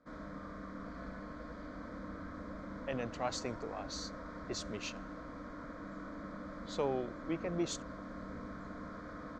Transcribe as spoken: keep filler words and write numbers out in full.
and entrusting to us His mission. So we can be